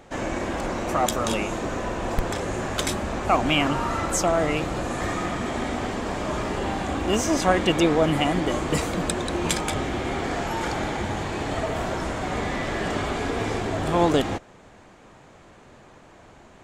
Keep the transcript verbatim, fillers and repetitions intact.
properly. Oh man, sorry. This is hard to do one-handed. Hold it.